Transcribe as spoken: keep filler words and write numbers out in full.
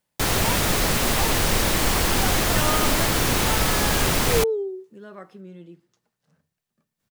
We love our community.